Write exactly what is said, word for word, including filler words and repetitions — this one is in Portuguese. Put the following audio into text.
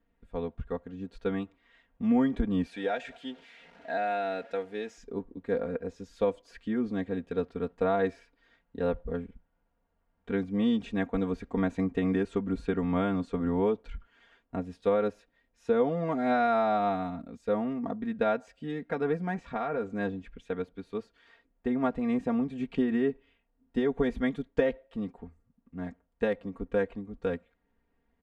você falou, porque eu acredito também muito nisso. E acho que uh, talvez o, o que, uh, essas soft skills, né, que a literatura traz e ela uh, transmite, né, quando você começa a entender sobre o ser humano, sobre o outro, nas histórias, são, uh, são habilidades que cada vez mais raras, né, a gente percebe. As pessoas têm uma tendência muito de querer ter o conhecimento técnico, né, técnico, técnico, técnico.